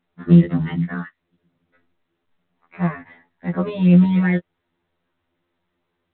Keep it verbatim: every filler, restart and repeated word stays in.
มีตรงนั้นค่ะค่ะแต่ก็มีมีราย